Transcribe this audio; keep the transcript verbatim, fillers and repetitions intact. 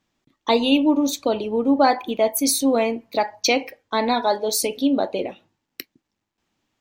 Haiei buruzko liburu bat idatzi zuen Tracek Ana Galdosekin batera.